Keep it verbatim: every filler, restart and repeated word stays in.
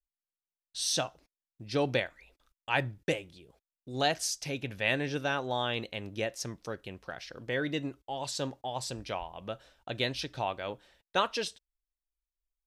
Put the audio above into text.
So, Joe Barry, I beg you, let's take advantage of that line and get some freaking pressure. Barry did an awesome, awesome job against Chicago. Not just